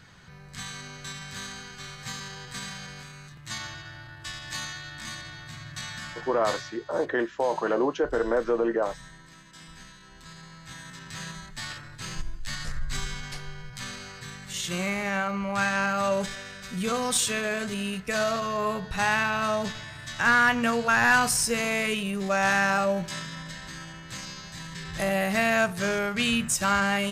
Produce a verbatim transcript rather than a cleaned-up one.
Procurarsi anche il fuoco e la luce per mezzo del gas. ShamWow, you'll surely go, pal. I know I'll say wow every time.